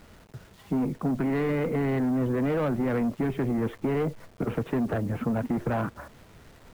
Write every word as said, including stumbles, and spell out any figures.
Sí, cumpliré el mes de enero, al día veintiocho, si Dios quiere, los ochenta años, una cifra